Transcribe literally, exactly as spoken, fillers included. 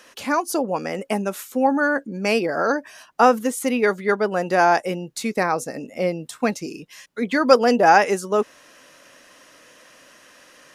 councilwoman and the former mayor of the city of Yorba Linda in two thousand twenty. Yorba Linda is located